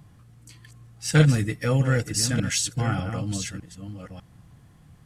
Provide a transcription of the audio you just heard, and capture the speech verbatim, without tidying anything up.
Suddenly the elder at the center smiled almost